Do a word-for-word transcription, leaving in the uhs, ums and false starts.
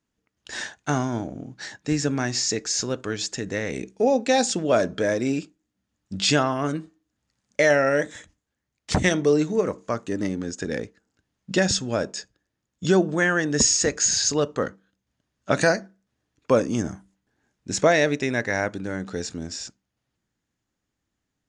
Oh, these are my six slippers today. Well, guess what, Betty? John, Eric, Kimberly, who the fuck your name is today? Guess what? You're wearing the sixth slipper. Okay? But, you know, despite everything that could happen during Christmas,